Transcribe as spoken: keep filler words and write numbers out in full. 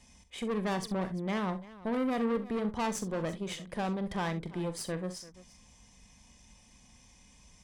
She would have asked Morton now, only that it would be impossible that he should come in time to be of service.